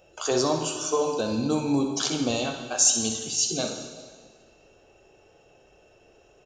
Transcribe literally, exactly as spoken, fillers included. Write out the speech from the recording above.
présente sous forme d'un homotrimère à symétrie cylindrique.